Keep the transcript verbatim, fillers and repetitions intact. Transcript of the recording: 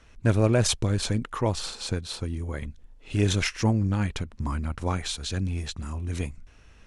Nevertheless, by Saint Cross, said Sir Uwaine, he is a strong knight at mine advice as any is now living.